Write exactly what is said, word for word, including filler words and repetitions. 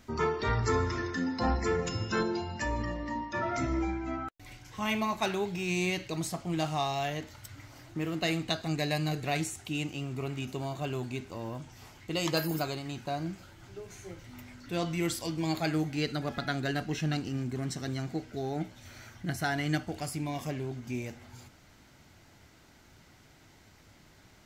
Hi mga kalugit! Kamusta pong lahat? Meron tayong tatanggalan na dry skin ingrown dito mga kalugit. Oh. Pila edad mong gaganinitan? twelve years old mga kalugit. Nagpapatanggal na po siya ng ingrown sa kanyang kuko. Nasanay na po kasi mga kalugit.